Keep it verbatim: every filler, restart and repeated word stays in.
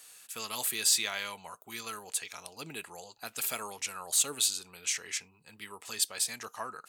Philadelphia C I O Mark Wheeler will take on a limited role at the Federal General Services Administration and be replaced by Sandra Carter.